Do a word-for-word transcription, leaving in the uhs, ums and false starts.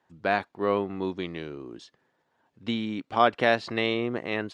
Back Row Movie News. The podcast name and